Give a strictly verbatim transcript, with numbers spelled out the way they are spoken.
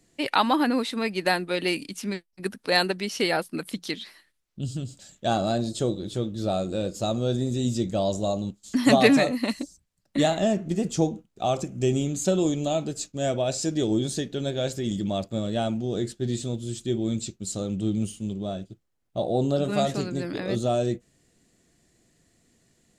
E, ama hani hoşuma giden böyle içimi gıdıklayan da bir şey aslında fikir. Yani bence çok çok güzeldi. Evet, sen böyle deyince iyice gazlandım. Değil Zaten mi? ya evet, bir de çok artık deneyimsel oyunlar da çıkmaya başladı ya, oyun sektörüne karşı da ilgim artmaya var. Yani bu Expedition otuz üç diye bir oyun çıkmış, sanırım duymuşsundur belki. Ha, onların falan Duymuş teknik olabilirim, evet. özellik